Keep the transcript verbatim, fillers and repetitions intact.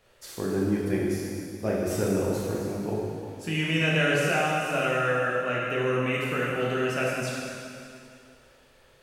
for the new things, like the Sentinels, for example. So you mean that there are sounds that are, like, they were made for an older Assassin's